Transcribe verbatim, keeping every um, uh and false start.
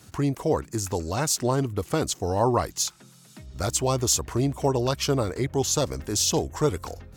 Supreme Court is the last line of defense for our rights. That's why the Supreme Court election on April seventh is so critical.